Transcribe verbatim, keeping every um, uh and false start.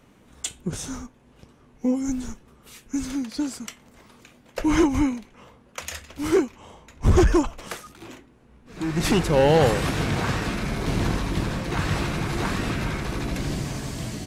我操！我真的，真的真是，我有我有我有我有。미친 저.